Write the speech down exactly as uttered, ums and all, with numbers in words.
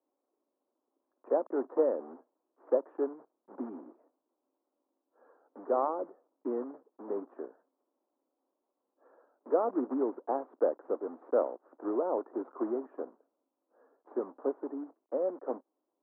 Chapter ten, Section B. God in Nature. God reveals aspects of himself throughout his creation. Simplicity and complexity